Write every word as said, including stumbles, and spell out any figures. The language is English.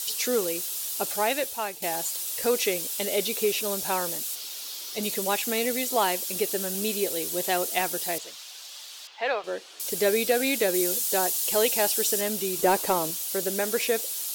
Truly, a private podcast, coaching, and educational empowerment. And you can watch my interviews live and get them immediately without advertising. Head over to w w w dot kelly casperson m d dot com for the membership